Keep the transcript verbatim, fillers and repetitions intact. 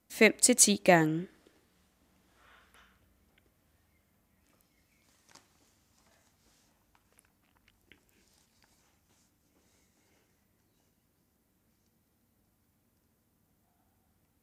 fem til ti gange.